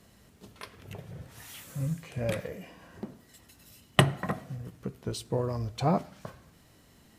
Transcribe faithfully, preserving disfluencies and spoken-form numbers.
Okay. Put this board on the top.